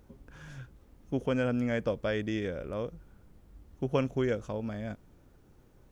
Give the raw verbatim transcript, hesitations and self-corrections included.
กูควรจะทำยังไงต่อไปดีอ่ะแล้วกูควรคุยกับเขาไหมอ่ะ